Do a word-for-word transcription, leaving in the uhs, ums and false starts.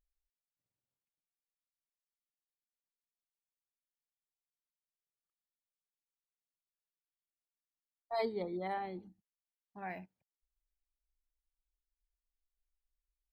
Aïe, aïe, aïe. Ouais.